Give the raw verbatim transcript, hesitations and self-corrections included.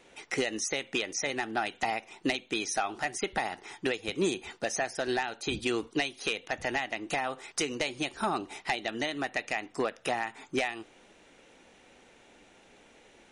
เขื่อนเซเปียนไส้น้ำน้อยแตกในปีสองพันสิบแปดด้วยเหตุนี้ประชาชนลาวที่อยู่ในเขตพัฒนาดังกล่าวจึงได้เรียกร้องให้ดำเนินมาตรการกวดกาอย่าง